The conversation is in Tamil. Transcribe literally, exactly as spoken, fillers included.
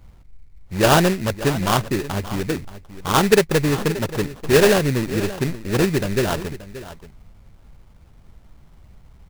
யானம் மற்றும் மாஹே ஆகியவை ஆந்திர பிரதேசம் மற்றும் கேரளாவினுள் இருக்கும் உறைவிடங்கள் ஆகும்.